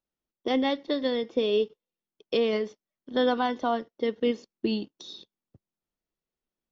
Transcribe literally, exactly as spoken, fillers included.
Their neutrality is fundamental to free speech.